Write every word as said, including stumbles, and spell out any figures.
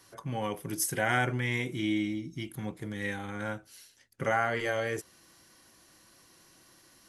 como a frustrarme y, y como que me daba rabia a veces